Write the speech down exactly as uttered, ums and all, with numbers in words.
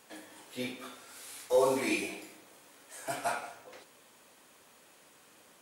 keep only